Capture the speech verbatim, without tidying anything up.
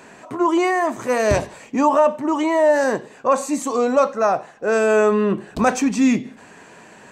Plus rien, frère. Il n'y aura plus rien. Oh, si, euh, l'autre là, euh, Matuidi.